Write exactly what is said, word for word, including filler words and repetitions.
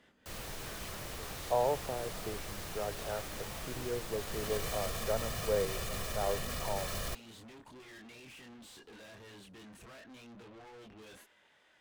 All five stations broadcast from studios located on Dunham Way in Thousand Palms. These nuclear nations that has been threatening the world with